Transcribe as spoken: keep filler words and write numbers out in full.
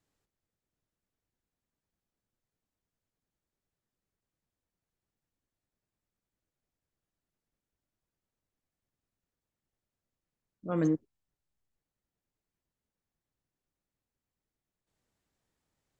Non, mais